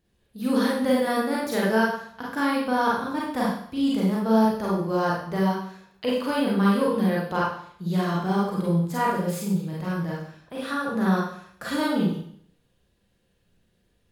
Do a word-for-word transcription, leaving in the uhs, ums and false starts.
ꯌꯨꯍꯟꯗꯅ ꯅꯠꯇ꯭ꯔꯒ ꯑꯀꯥꯏꯕ ꯑꯃꯠꯇ ꯄꯤꯗꯅꯕ ꯇꯧꯕꯗ ꯑꯩꯈꯣꯏꯅ ꯃꯥꯌꯣꯛꯅꯔꯛꯄ ꯌꯥꯕ ꯈꯨꯗꯣꯡꯆꯥꯗꯕꯁꯤꯡꯒꯤ ꯃꯇꯥꯡꯗ ꯑꯩꯍꯥꯛꯅ ꯈꯜꯂꯝꯃꯤꯅꯤ ꯫